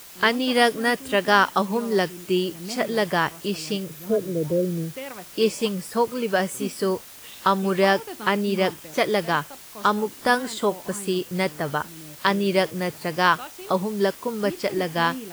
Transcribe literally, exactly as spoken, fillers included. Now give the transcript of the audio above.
ꯑꯅꯤꯔꯛ ꯅꯠꯇ꯭ꯔꯒ ꯑꯍꯨꯝꯂꯛꯇꯤ ꯆꯠꯂꯒ ꯏꯁꯤꯡ ꯁꯣꯛꯂꯗꯣꯏꯅꯤ꯫ ꯏꯁꯤꯡ ꯁꯣꯛꯂꯤꯕ ꯑꯁꯤꯁꯨ ꯑꯃꯨꯔꯛ ꯑꯅꯤꯔꯛ ꯆꯠꯂꯒ ꯑꯃꯨꯛꯇꯪ ꯁꯣꯛꯄꯁꯤ ꯅꯠꯇꯕ ꯑꯅꯤꯔꯛ ꯅꯠꯇ꯭ꯔꯒ ꯑꯍꯨꯝꯂꯛꯀꯨꯝꯕ ꯆꯠꯂꯒ